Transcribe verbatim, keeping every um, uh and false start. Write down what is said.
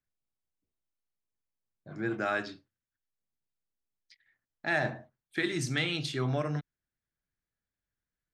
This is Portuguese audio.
É verdade. É, felizmente eu moro